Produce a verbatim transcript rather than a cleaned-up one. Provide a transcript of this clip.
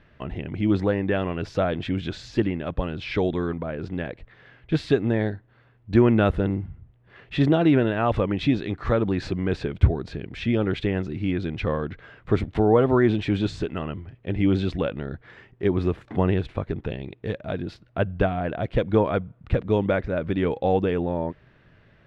on him. He was laying down on his side, and she was just sitting up on his shoulder and by his neck. Just sitting there, doing nothing. She's not even an alpha. I mean, she's incredibly submissive towards him. She understands that he is in charge. For for whatever reason, she was just sitting on him, and he was just letting her. It was the funniest fucking thing. It, I just, I died. I kept going. I kept going back to that video all day long.